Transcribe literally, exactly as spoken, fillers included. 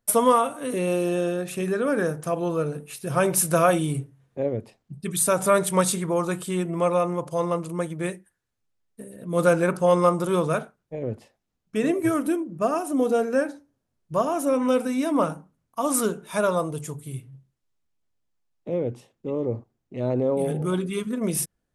kıyaslama e, şeyleri var ya, tabloları. İşte hangisi daha iyi? Evet. İşte bir satranç maçı gibi oradaki numaralanma, puanlandırma gibi e, modelleri puanlandırıyorlar. Evet. Benim gördüğüm bazı modeller bazı alanlarda iyi ama azı her alanda çok iyi. Evet. Doğru. Yani Yani o böyle diyebilir miyiz?